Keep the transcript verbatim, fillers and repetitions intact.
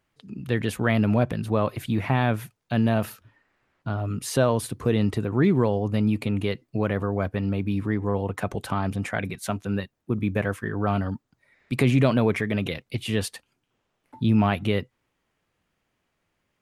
they're just random weapons. Well, if you have enough um, cells to put into the reroll, then you can get whatever weapon maybe rerolled a couple times and try to get something that would be better for your run, or because you don't know what you're going to get. It's just you might get